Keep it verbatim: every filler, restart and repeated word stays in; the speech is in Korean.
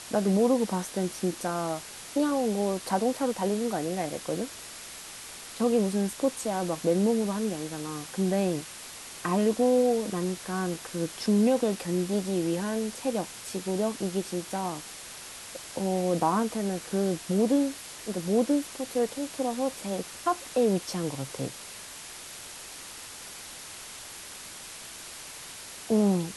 나도 모르고 봤을 땐 진짜 그냥 뭐 자동차로 달리는 거 아닌가 이랬거든? 저게 무슨 스포츠야, 막 맨몸으로 하는 게 아니잖아. 근데 알고 나니까 그 중력을 견디기 위한 체력, 지구력, 이게 진짜, 어, 나한테는 그 모든, 그러니까 모든 스포츠를 통틀어서 제 탑에 위치한 것 같아. 응,